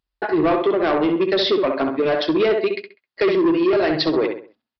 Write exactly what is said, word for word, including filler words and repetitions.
li va atorgar una invitació pel campionat soviètic que jugaria l'any següent.